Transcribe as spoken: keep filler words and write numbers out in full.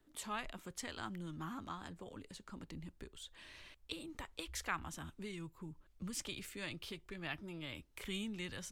tøj og fortæller om noget meget, meget alvorligt, og så kommer den her bøvs. En, der ikke skammer sig, vil jo kunne måske fyre en kæk bemærkning af, grine lidt og